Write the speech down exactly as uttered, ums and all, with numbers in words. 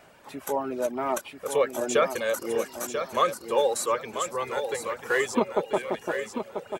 Too far into that notch. That's what I keep checking it. That's what I keep checking. Mine's dull, so I can just run that thing like crazy.